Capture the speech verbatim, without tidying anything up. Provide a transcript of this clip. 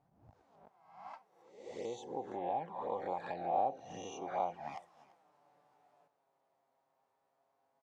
Es popular por la calidad de su carne.